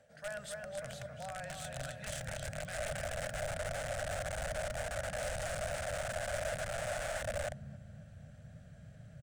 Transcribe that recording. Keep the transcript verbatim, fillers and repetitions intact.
transport of supplies in the district of